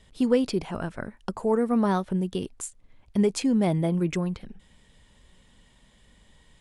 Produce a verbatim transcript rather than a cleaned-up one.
He waited, however, a quarter of a mile from the gates, and the two men then rejoined him.